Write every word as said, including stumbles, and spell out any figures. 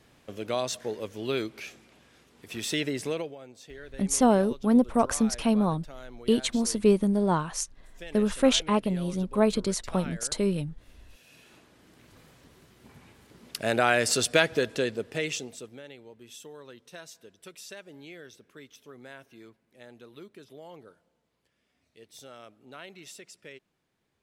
Of the Gospel of Luke. If you see these little ones here, they and so, when the paroxysms came on, each more severe than the last, there were fresh agonies and greater disappointments to him. And I suspect that uh, the patience of many will be sorely tested. It took seven years to preach through Matthew, and uh, Luke is longer. It's uh, ninety-six pages.